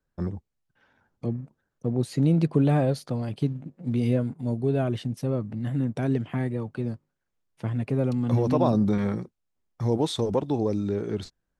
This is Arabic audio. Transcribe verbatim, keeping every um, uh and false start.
عمله. طب طب والسنين دي كلها يا اسطى، ما اكيد بي- هي موجودة علشان سبب ان احنا نتعلم حاجة وكده. فاحنا كده لما هو نمل. طبعا ده- هو بص، هو برضه هو الارسال